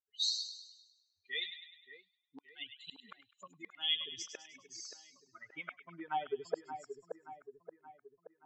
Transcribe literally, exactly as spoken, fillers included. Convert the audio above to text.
Okay? When I came back from the United States, when I came back from the United States,